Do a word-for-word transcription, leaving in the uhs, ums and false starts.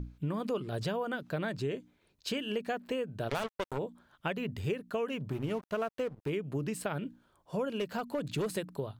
ᱱᱚᱶᱟ ᱫᱚ ᱞᱟᱡᱟᱣ ᱟᱱᱟᱜ ᱠᱟᱱᱟ ᱡᱮ ᱪᱮᱫ ᱞᱮᱠᱟᱛᱮ ᱫᱟᱞᱟᱞ ᱠᱚᱫᱚ ᱟᱹᱰᱤ ᱰᱷᱮᱨ ᱠᱟᱹᱣᱰᱤ ᱵᱤᱱᱤᱭᱳᱜ ᱛᱟᱞᱟᱛᱮ ᱵᱮᱼᱵᱩᱫᱤᱥᱟᱱ ᱦᱚᱲ ᱞᱮᱠᱷᱟ ᱠᱚ ᱡᱚᱥ ᱮᱫ ᱠᱚᱣᱟ ᱾